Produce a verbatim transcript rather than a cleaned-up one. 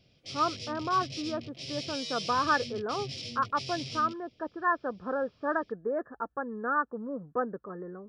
हम M R T S स्टेशनसँ बाहर एलहुँ आ अपन सामने कचरासँ भरल सड़क देखि अपन नाक मुँह बन्द कऽ लेलहुँ।